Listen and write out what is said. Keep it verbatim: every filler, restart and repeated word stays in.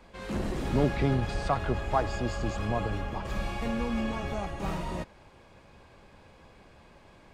No king sacrifices his mother in battle. And no mother abandons.